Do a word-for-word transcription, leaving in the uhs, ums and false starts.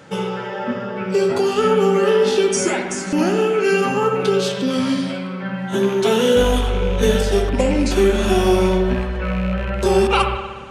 Your collaboration sex, wearing on display. And I know it's a long to have.